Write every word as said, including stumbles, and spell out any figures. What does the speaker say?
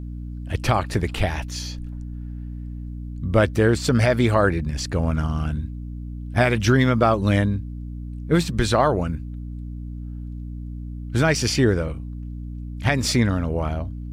I talk to the cats. But there's some heavy-heartedness going on. I had a dream about Lynn. It was a bizarre one. It was nice to see her, though. Hadn't seen her in a while.